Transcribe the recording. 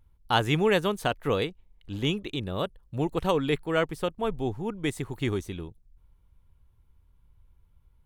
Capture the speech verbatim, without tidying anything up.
আজি মোৰ এজন ছাত্ৰই লিংকডইনত মোৰ কথা উল্লেখ কৰাৰ পিছত মই বহুত বেছি সুখী হৈছিলোঁ।